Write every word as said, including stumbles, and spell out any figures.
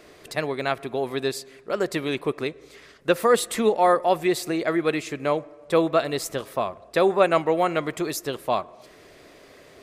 ten, we're going to have to go over this relatively quickly. The first two are obviously, everybody should know, tawbah and istighfar. Tawbah, number one. Number two, istighfar.